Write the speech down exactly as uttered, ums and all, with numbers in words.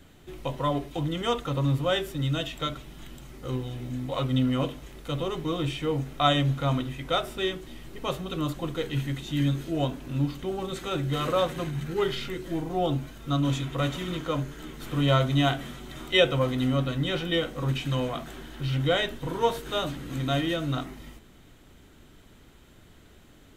по праву огнемет, который называется не иначе как э, огнемет, который был еще в АМК модификации. И посмотрим, насколько эффективен он. Ну что можно сказать, гораздо больший урон наносит противникам струя огня этого огнемета, нежели ручного. Сжигает просто мгновенно.